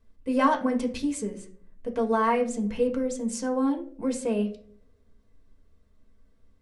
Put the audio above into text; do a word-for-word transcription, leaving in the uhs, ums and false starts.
The yacht went to pieces, but the lives and papers and so on were saved.